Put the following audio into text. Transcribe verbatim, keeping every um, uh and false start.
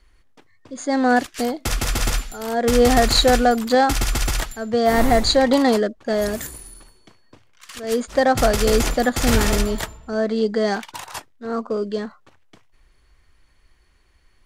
इसे मारते और ये हेडशॉट लग जा। अबे यार हेडशॉट ही नहीं लगता यार। भाई इस तरफ आ गया, इस तरफ से मारेंगे और ये गया, नॉक हो गया।